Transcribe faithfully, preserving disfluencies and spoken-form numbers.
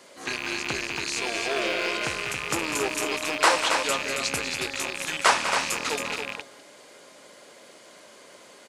Business game is so hard. The world full of corruption, y'all man, things that confuse you.